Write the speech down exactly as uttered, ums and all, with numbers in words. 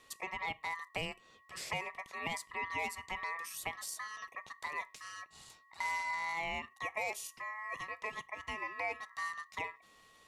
Quando não tem, puxando para mais problemas e também puxando sangue para que tem aqui. Ah, eu gosto, eu não tô recordando o nome dele, que é